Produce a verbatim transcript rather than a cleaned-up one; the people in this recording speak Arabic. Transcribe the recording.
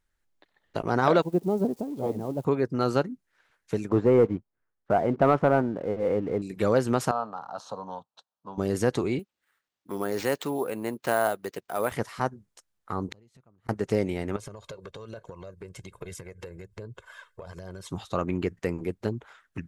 طب انا هقول لك وجهة نظري، طيب يعني اتفضل. هقول لك وجهة نظري في الجزئية دي. فانت مثلا ال- الجواز مثلا على الصالونات مميزاته ايه؟ مميزاته ان انت بتبقى واخد حد عن طريق ثقة من حد تاني. يعني مثلا اختك بتقول لك والله البنت دي كويسة جدا جدا، واهلها ناس محترمين جدا جدا،